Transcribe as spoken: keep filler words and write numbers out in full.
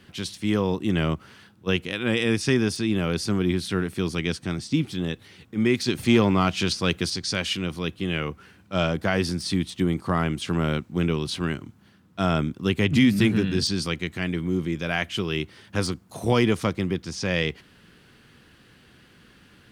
just feel, you know, like, and I, I say this, you know, as somebody who sort of feels, I guess, kind of steeped in it, it makes it feel not just like a succession of like, you know, uh, guys in suits doing crimes from a windowless room. Um, like, I do think mm-hmm. that this is like a kind of movie that actually has a, quite a fucking bit to say.